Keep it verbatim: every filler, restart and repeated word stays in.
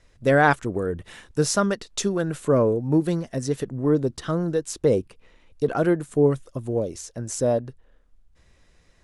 Thereafterward, the summit to and fro, moving as if it were the tongue that spake, it uttered forth a voice, and said,